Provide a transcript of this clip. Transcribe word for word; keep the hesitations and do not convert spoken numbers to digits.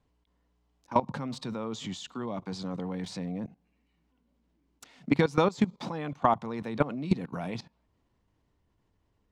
Help comes to those who screw up is another way of saying it. Because those who plan properly, they don't need it, right?